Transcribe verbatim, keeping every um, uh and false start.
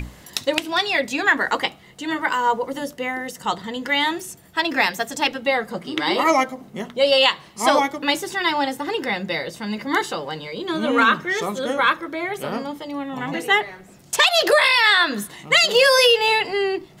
There was one year, do you remember? Okay, do you remember, uh, what were those bears called? Honey Grams? Honey Grams, that's a type of bear cookie, right? I like them, yeah. Yeah, yeah, yeah. So I like them. My sister and I went as the Honey Gram bears from the commercial one year. You know, the mm, rockers, those good. rocker bears? Yeah. I don't know if anyone remembers Teddy that. Grams. Teddy Grams! Thank you, Lee Newton!